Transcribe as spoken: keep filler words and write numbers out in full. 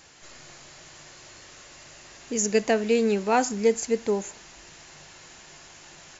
изготовление ваз для цветов